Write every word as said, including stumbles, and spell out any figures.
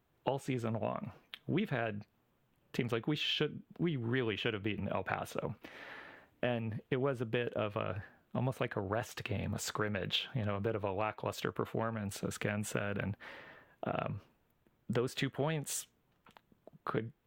all season long. We've had teams like we should, we really should have beaten El Paso. And it was a bit of a, almost like a rest game, a scrimmage, you know, a bit of a lackluster performance, as Ken said. And um, those two points could